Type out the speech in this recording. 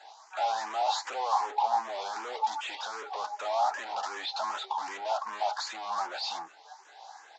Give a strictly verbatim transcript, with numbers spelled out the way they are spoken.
Además, trabajó como modelo y chica de portada en la revista masculina Maxim Magazine.